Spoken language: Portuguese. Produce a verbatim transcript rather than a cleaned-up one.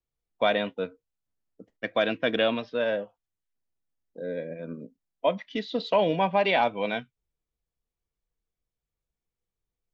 quarenta, até quarenta gramas. É, é, óbvio que isso é só uma variável, né?